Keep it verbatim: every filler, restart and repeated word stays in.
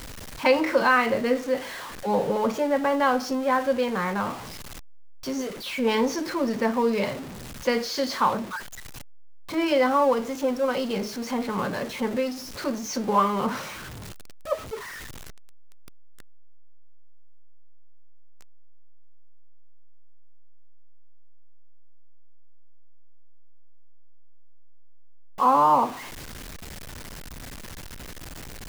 很可爱的。但是我我现在搬到新家这边来了，就是全是兔子在后院在吃草。对，然后我之前种了一点蔬菜什么的，全被兔子吃光了。哦，